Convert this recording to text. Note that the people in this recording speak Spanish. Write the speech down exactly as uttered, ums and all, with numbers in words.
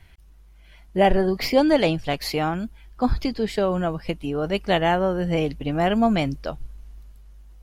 La reducción de la inflación constituyó un objetivo declarado desde el primer momento.